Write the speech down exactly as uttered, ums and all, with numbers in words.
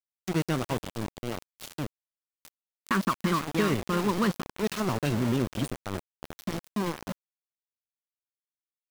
就跟这样的好奇心一样，像小朋友一样会问为什么？因为他脑袋里面没有理所当然。嗯，